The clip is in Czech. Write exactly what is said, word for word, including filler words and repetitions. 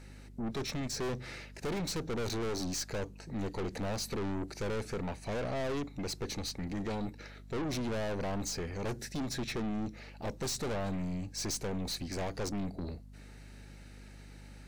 Útočníci, kterým se podařilo získat několik nástrojů, které firma FireEye, bezpečnostní gigant, používá v rámci Red Team cvičení a testování systémů svých zákazníků.